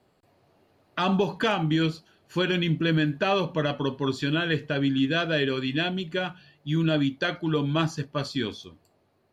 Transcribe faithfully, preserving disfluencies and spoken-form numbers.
Ambos cambios fueron implementados para proporcionar estabilidad aerodinámica y un habitáculo más espacioso.